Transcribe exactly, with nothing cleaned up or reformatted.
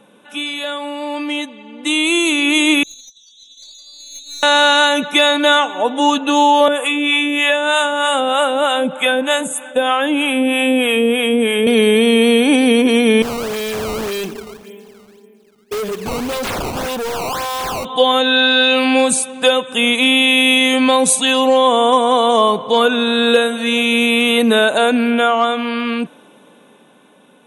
يوم الدين إياك نعبد وإياك نستعين اهدنا الصراط المستقيم صراط الذين أنعمت